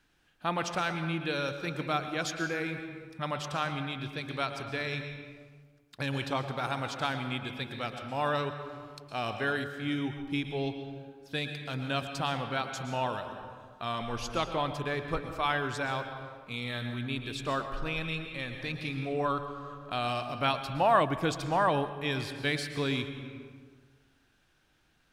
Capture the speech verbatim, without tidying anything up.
How much time you need to think about yesterday, how much time you need to think about today, and we talked about how much time you need to think about tomorrow. Uh, very few people think enough time about tomorrow. Um, we're stuck on today, putting fires out, and we need to start planning and thinking more uh, about tomorrow, because tomorrow is basically